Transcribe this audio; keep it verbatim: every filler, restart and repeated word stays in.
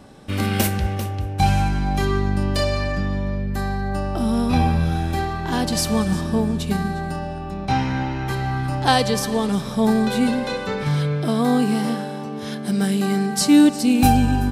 I just wanna hold you. I just wanna hold you. Oh yeah, am I in too deep?